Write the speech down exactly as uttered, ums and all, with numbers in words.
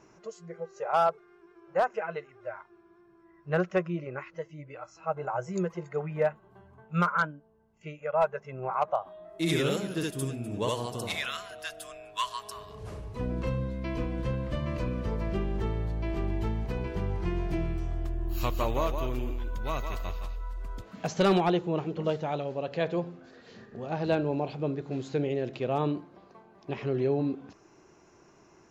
تصبح الصعاب دافعا للإبداع. نلتقي لنحتفي بأصحاب العزيمة القوية معا في إرادة وعطاء. إرادة وعطاء. إرادة وعطاء. خطوات واثقة. السلام عليكم ورحمة الله تعالى وبركاته، وأهلا ومرحبا بكم مستمعينا الكرام. نحن اليوم